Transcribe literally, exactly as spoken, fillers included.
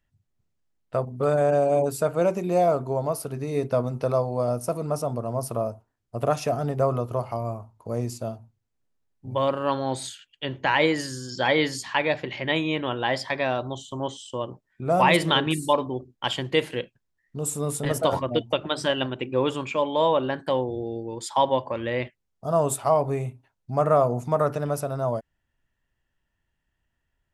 طب آه، السفرات اللي هي جوه مصر دي، طب انت لو هتسافر مثلا برا مصر هترشح انهي دولة تروحها كويسة؟ بره مصر انت عايز عايز حاجة في الحنين ولا عايز حاجة نص نص ولا؟ لا، نص وعايز مع مين نص. برضو عشان تفرق؟ نص نص انت مثلا. وخطيبتك مثلا لما تتجوزوا ان شاء الله، ولا انت واصحابك، ولا ايه؟ انا واصحابي مرة، وفي مرة تانية مثلا انا